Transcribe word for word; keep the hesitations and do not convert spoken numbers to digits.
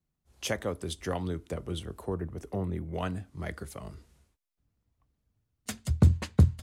Check out this drum loop that was recorded with only one microphone.